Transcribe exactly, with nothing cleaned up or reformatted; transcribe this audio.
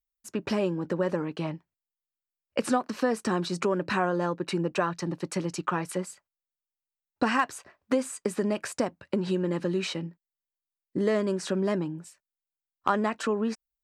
must be playing with the weather again. It's not the first time she's drawn a parallel between the drought and the fertility crisis. Perhaps this is the next step in human evolution. Learnings from lemmings. Our natural resources